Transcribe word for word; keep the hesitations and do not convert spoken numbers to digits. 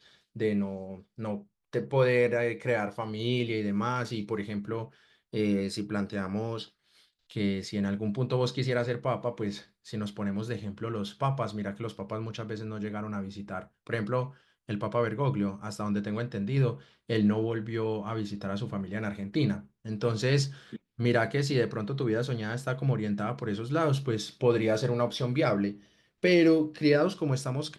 de no, no de poder eh, crear familia y demás. Y por ejemplo, eh, si planteamos que si en algún punto vos quisieras ser papa, pues si nos ponemos de ejemplo los papas, mira que los papas muchas veces no llegaron a visitar. Por ejemplo, el Papa Bergoglio, hasta donde tengo entendido, él no volvió a visitar a su familia en Argentina. Entonces, mira que si de pronto tu vida soñada está como orientada por esos lados, pues podría ser una opción viable. Pero criados como estamos